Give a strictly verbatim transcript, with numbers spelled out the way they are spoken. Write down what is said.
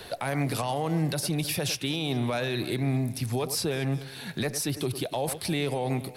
einem Grauen, das sie nicht verstehen, weil eben die Wurzeln letztlich durch die Aufklärung